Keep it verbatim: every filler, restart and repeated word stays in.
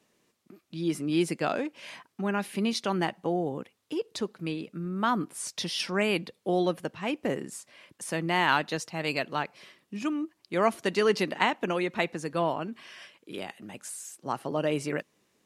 years and years ago. When I finished on that board, it took me months to shred all of the papers. So now just having it like, zoom, you're off the Diligent app and all your papers are gone. Yeah, it makes life a lot easier.